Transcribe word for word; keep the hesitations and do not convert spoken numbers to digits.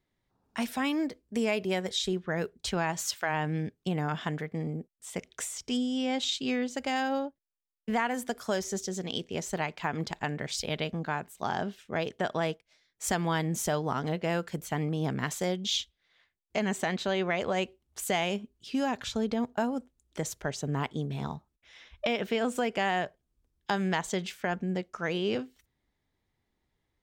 I find the idea that she wrote to us from, you know, one hundred sixty-ish years ago, that is the closest as an atheist that I come to understanding God's love, right? That like someone so long ago could send me a message and essentially, right, like say, you actually don't owe this person that email. It feels like a a message from the grave.